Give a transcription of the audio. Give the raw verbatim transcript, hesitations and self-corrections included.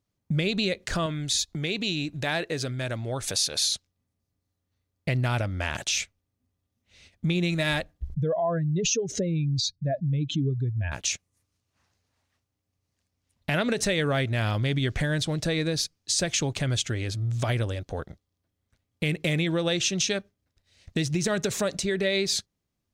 maybe it comes, maybe that is a metamorphosis and not a match. Meaning that there are initial things that make you a good match. And I'm going to tell you right now, maybe your parents won't tell you this, sexual chemistry is vitally important. In any relationship, these, these aren't the frontier days.